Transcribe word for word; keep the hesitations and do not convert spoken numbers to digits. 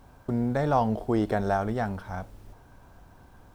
คุณได้ลองคุยกันแล้วหรือยังครับ